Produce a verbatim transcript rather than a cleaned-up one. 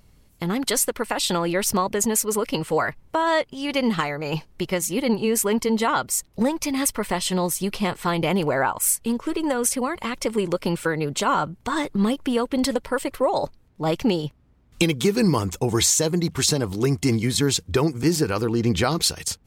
And I'm just the professional your small business was looking for. But you didn't hire me because you didn't use LinkedIn Jobs. LinkedIn has professionals you can't find anywhere else, including those who aren't actively looking for a new job, but might be open to the perfect role, like me. In a given month, over seventy percent of LinkedIn users don't visit other leading job sites.